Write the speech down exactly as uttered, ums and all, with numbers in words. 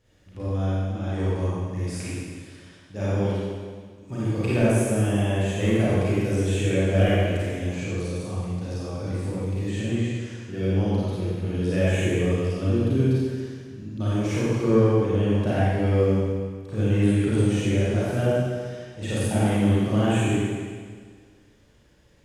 Már, már jobban néz ki. De hogy mondjuk a kilencvenes, de inkább a kétezres években rengeteg ilyen sorozat van, mint ez a Californication is. Ugye, ahogy mondtad, hogy, hogy az első évad az nagyot üt, nagyon sok, vagy nagyon tág nézői közönséget lefed, és aztán még mondjuk a második